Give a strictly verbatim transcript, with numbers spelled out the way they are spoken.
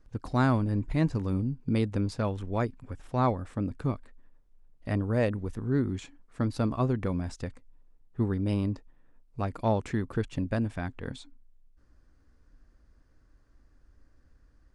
The clown and Pantaloon made themselves white with flour from the cook, and red with rouge from some other domestic, who remained, like all true Christian benefactors.